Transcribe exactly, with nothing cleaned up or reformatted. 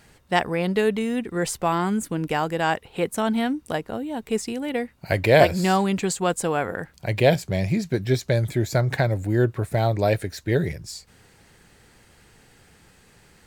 that rando dude responds when Gal Gadot hits on him, like, oh yeah, okay, see you later. I guess. Like, no interest whatsoever. I guess, man. He's been, just been through some kind of weird, profound life experience.